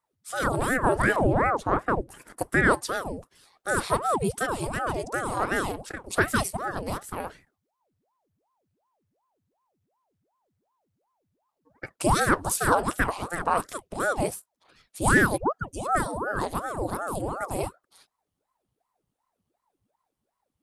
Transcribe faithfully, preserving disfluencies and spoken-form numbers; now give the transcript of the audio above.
في غريب ضيوع قطيع جلد بس حبيبي كيف هنا رديها عليهم مش عارفة يسمعوني بصراحة. كان بصي أقولك على حاجة بعتلك بلاي ليست فيها ديما أغاني وغني الماضي